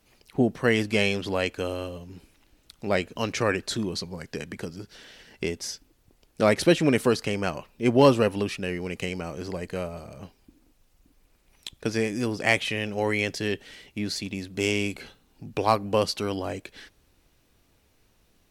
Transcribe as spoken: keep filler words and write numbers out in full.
who will praise games like um, like Uncharted two or something like that, because it's like, especially when it first came out, it was revolutionary when it came out. It's like uh, because it, it was action oriented. You see these big blockbuster like